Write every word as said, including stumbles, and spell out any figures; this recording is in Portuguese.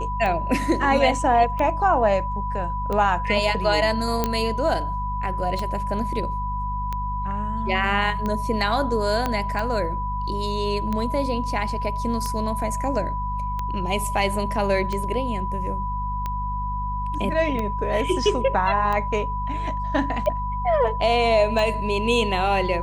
Então, Aí, mas essa época é qual época? Lá, que é aí agora frio. no meio do ano. Agora já tá ficando frio. Já Ah, no final do ano é calor. E muita gente acha que aqui no sul não faz calor. Mas faz um calor desgranhento, viu? É, estranhito, esse sotaque. é, mas menina, olha,